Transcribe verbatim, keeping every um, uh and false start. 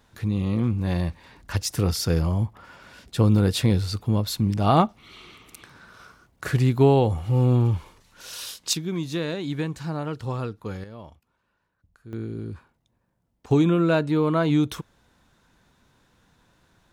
그님, 네, 같이 들었어요. 좋은 노래 청해 주셔서 고맙습니다. 그리고 어, 지금 이제 이벤트 하나를 더 할 거예요. 그 보이는 라디오나 유튜브